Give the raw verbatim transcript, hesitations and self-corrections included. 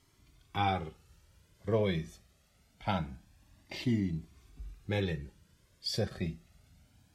ar, roedd, pan, llun, melyn, sychu.